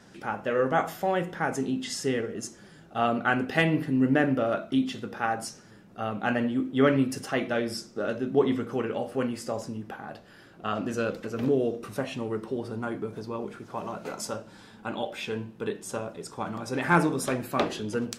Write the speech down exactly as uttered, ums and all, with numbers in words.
pad. There are about five pads in each series, um, and the pen can remember each of the pads, um, and then you, you only need to take those uh, the, what you've recorded off when you start a new pad. Um, there's a there's a more professional reporter notebook as well, which we quite like. That's a an option, but it's uh, it's quite nice, and it has all the same functions. And